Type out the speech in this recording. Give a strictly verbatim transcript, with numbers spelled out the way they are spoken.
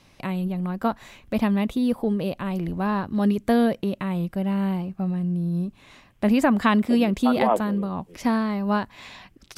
ไอ อย่างน้อยก็ไปทำหน้าที่คุม เอ ไอ หรือว่ามอนิเตอร์ เอ ไอ ก็ได้ประมาณนี้แต่ที่สำคัญคืออย่างที่อาจารย์บอกใช่ว่า